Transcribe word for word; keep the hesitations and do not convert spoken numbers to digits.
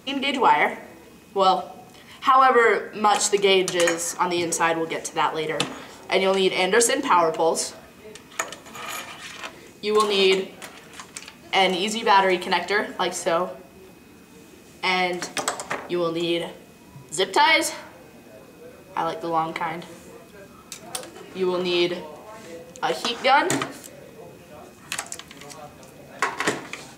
gauge wire. Well, however much the gauge is on the inside, we'll get to that later. And you'll need Anderson power poles. You will need an easy battery connector, like so. And you will need zip ties. I like the long kind. You will need a heat gun.